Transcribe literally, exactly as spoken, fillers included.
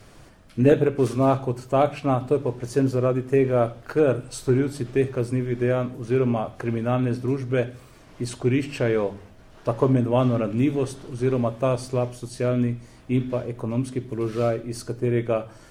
ne prepozna kot takšna, to je pa predvsem zaradi tega, ker storilci teh kaznivih dejanj oziroma kriminalne združbe izkoriščajo tako imenovano ranljivost oziroma ta slab socialni in pa ekonomski položaj, iz katerega